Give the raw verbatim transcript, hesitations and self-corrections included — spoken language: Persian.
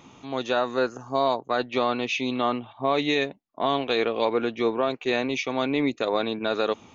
مجوزها و جانشینانهای آن غیرقابل جبران که یعنی شما نمیتوانید نظر